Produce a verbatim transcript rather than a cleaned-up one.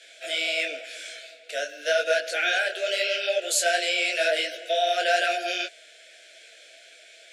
كذبت عاد المرسلين إذ قال لهم